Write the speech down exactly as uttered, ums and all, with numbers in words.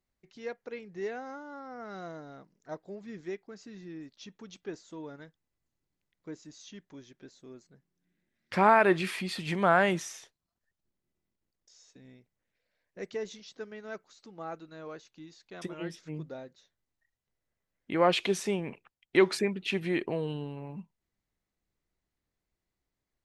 Tem que aprender a, a conviver com esse tipo de pessoa, né? Com esses tipos de pessoas, né? Cara, é difícil demais. Sim. É que a gente também não é acostumado, né? Eu acho que isso que é a Sim, maior sim. dificuldade. E eu acho que assim, eu que sempre tive um,